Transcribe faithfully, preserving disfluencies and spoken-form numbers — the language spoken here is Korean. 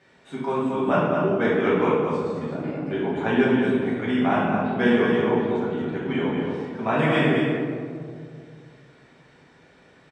수건수만 오백십 건 썼습니다. 네. 그리고 관련 뉴스 댓글이 만 구백여 개로 분석이 됐고요. 그 만약에